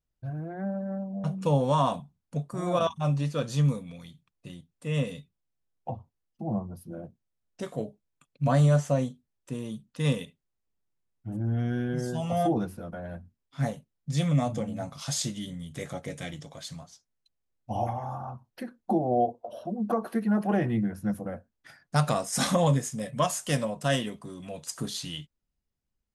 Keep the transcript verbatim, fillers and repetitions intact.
へあえ。とは、僕ははい。あ実はジムも行っていて、あ、そうなんですね。結構毎朝行っていて、へえ。あ、そその、うですよね。はい、ジムの後になんうん。か走りに出かけたりとかします。ああ、結構本格的なトレーニングですね、それ。なんかそうですね、バスケの体力もつくし、